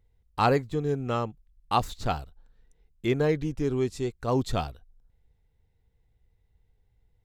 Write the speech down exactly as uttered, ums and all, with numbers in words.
আরেকজনের নাম আফছার। এনআইডিতে রয়েছে কাউছার